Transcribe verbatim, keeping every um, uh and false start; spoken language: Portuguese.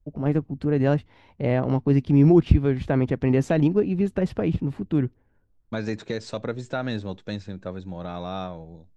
pouco mais da cultura delas é uma coisa que me motiva justamente a aprender essa língua e visitar esse país no futuro. Mas aí tu quer só pra visitar mesmo, ou tu pensa em talvez morar lá, ou...